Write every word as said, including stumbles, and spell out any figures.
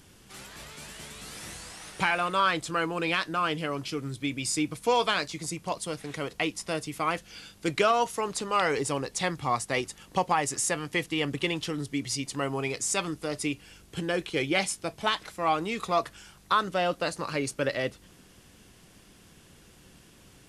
Parallel nine tomorrow morning at nine here on Children's B B C. Before that, you can see Potsworth and Co at eight thirty-five. The Girl from Tomorrow is on at ten past eight. Popeyes at seven fifty, and beginning Children's B B C tomorrow morning at seven thirty. Pinocchio. Yes, the plaque for our new clock unveiled. That's not how you spell it, Ed.